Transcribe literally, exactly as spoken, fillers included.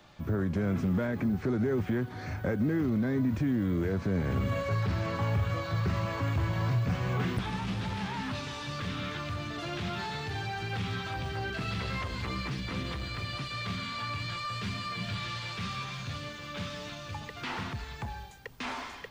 Perry Johnson back in Philadelphia at New ninety-two F M.